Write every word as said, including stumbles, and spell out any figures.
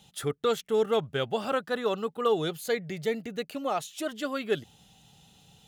ଛୋଟ ଷ୍ଟୋରର ବ୍ୟବହାରକାରୀ ଅନୁକୂଳ ୱେବସାଇଟ୍ ଡିଜାଇନ୍‌ଟି ଦେଖି ମୁଁ ଆଶ୍ଚର୍ଯ୍ୟ ହୋଇଗଲି।